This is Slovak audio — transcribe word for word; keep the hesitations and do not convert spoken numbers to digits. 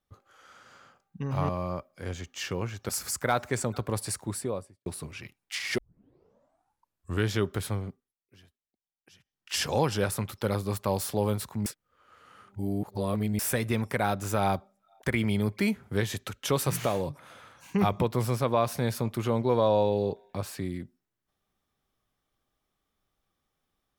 Mm-hmm. A ja, že čo? Že to, v skrátke som to proste skúsil a zistil som, že čo? Vieš, že úplne som, že, že čo? Že ja som tu teraz dostal Slovensku sedemkrát za tri minúty? Vieš, že to čo sa stalo? A potom som sa vlastne, som tu žongloval asi